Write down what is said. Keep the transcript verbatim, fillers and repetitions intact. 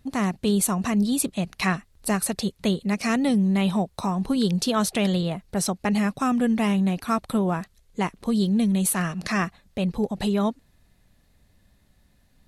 ตั้งแต่ปีสองพันยี่สิบเอ็ดค่ะจากสถิตินะคะหนึ่งในหกของผู้หญิงที่ออสเตรเลียประสบปัญหาความรุนแรงในครอบครัวและผู้หญิงหนึ่งในสามค่ะเป็นผู้อพยพ